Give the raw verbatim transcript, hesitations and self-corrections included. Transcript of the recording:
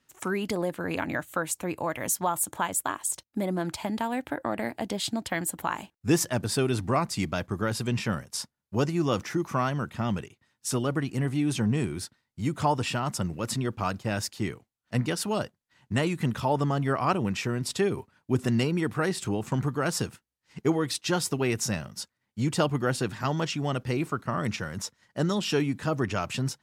Free delivery on your first three orders while supplies last. Minimum ten dollars per order. Additional terms apply. This episode is brought to you by Progressive Insurance. Whether you love true crime or comedy, celebrity interviews or news, you call the shots on what's in your podcast queue. And guess what? Now you can call them on your auto insurance too with the Name Your Price tool from Progressive. It works just the way it sounds. You tell Progressive how much you want to pay for car insurance, and they'll show you coverage options